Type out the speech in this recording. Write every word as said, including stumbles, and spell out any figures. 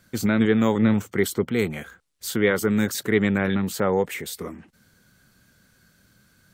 признан виновным в преступлениях, связанных с криминальным сообществом.